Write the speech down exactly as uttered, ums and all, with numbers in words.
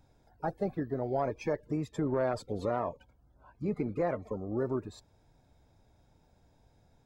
I think you're going to want to check these two rascals out. You can get them from river to